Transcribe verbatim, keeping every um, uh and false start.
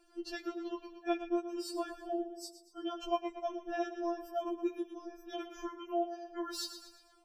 You take a look at what this life holds. We're not talking about a bad life, not a wicked life, not a criminal, or a